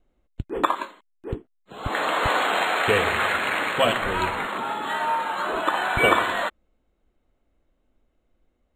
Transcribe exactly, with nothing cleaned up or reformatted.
Okay, quiet please.